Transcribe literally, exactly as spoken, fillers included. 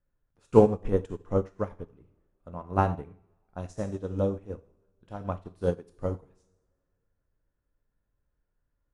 The storm appeared to approach rapidly, and on landing, I ascended a low hill that I might observe its progress.